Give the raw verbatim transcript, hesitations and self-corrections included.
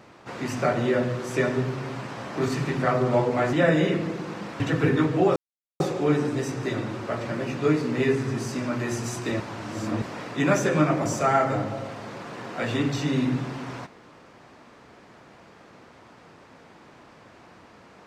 estaria sendo crucificado logo mais. E aí, a gente aprendeu boas coisas nesse tempo, praticamente dois meses em cima desses tempos. E na semana passada, a gente